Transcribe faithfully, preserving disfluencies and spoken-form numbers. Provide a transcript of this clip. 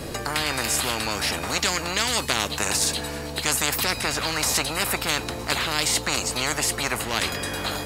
I am in slow motion. We don't know about this because the effect is only significant at high speeds, near the speed of light.